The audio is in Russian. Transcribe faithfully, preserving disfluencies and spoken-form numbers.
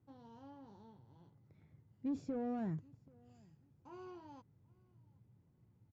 веселая